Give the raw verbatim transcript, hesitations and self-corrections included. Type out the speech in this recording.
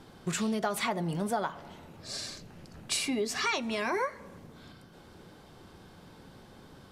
悟出那道菜的名字了。取菜名儿？